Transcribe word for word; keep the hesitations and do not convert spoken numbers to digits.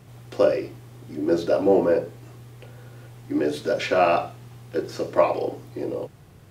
play. You miss that moment, you miss that shot, it's a problem, you know.